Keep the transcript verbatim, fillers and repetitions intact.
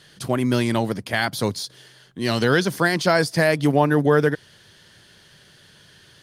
twenty million over the cap. So it's, you know, there is a franchise tag. You wonder where they're